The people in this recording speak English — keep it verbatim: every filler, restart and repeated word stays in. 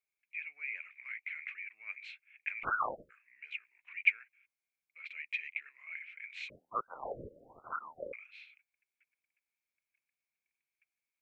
Get away out of my country at once, and miserable creature, lest I take your life and us.